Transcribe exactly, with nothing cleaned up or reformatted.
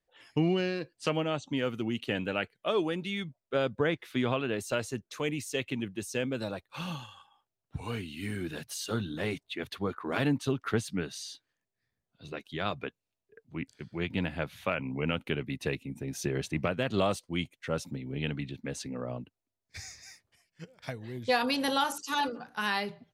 Someone asked me over the weekend, they're like, oh, when do you uh, break for your holiday? So I said twenty-second of December. They're like, oh, boy, you, that's so late. You have to work right until Christmas. I was like, yeah, but we, we're going to have fun. We're not going to be taking things seriously. By that last week, trust me, we're going to be just messing around. I wish. Yeah, I mean, the last time I